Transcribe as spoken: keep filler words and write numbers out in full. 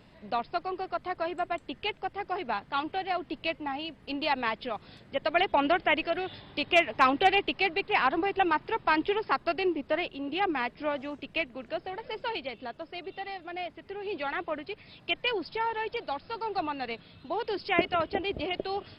दर्शकों कथा कहबा टिकेट कथा कहबा काउंटर रे टिकेट नाही इंडिया मैच रो जेतबेले पंद्रह तारिख रु टिकेट काउंटर रे टिकेट बिक्री आरंभ होइतला मात्र पाँच रु सात दिन भितर इंडिया मैच रो जो टिकेट गुडक सेडा शेष हो जाइतला तो से भितर माने सेतिरु ही जणा पडुची केते उत्साह रहिछि दर्शकों मन रे बहुत उत्साहित अछन्ती जेहेतु